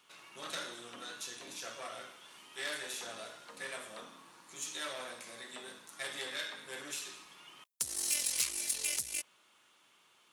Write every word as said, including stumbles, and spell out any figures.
Noter huzuruna çekiliş yaparak beyaz eşyalar, telefon, küçük ev aletleri gibi hediyeler vermiştik.